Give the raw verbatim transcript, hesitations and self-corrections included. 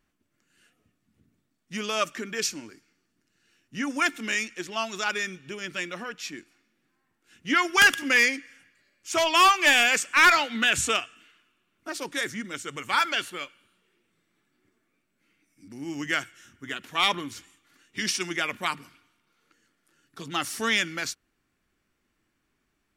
You love conditionally. You with me as long as I didn't do anything to hurt you. You're with me so long as I don't mess up. That's okay if you mess up, but if I mess up, ooh, we got we got problems. Houston, we got a problem. Because my friend messed up.